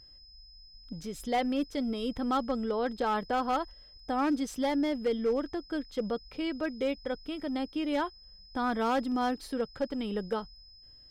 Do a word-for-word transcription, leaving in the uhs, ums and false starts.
जिसलै में चेन्नई थमां बैंगलोर जा'रदा हा तां जिसलै में वेल्लोर तक्कर चबक्खे बड्डे ट्रक्कें कन्नै घिरेआ तां राजमार्ग सुरक्खत नेईं लग्गा।